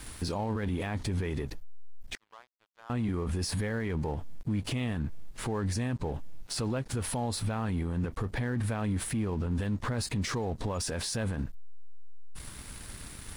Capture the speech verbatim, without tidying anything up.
is already activated. To write the value of this variable, we can, for example, select the false value in the prepared value field and then press control plus F seven.